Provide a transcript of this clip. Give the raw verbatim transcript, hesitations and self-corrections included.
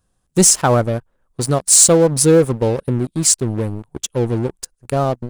This, however, was not so observable in the eastern wing, which overlooked the garden.